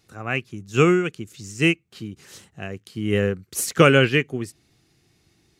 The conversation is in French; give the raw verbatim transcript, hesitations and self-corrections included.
Travail qui est dur, qui est physique, qui, euh, qui est euh, psychologique aussi.